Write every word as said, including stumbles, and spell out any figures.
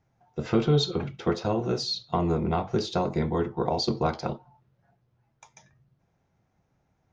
The photos of Tortelvis on the Monopoly-style gameboard were also blacked out.